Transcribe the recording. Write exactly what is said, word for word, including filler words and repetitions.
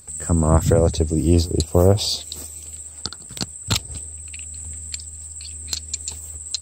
come off relatively easily for us.